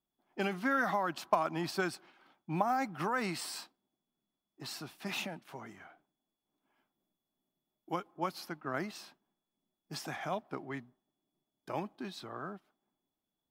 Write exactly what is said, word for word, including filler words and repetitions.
in a very hard spot. And he says, my grace is sufficient for you. What, what's the grace? It's the help that we don't deserve.